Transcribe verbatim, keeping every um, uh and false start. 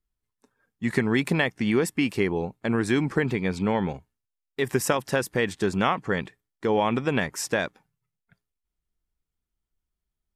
You can reconnect the U S B cable and resume printing as normal. If the self-test page does not print, go on to the next step.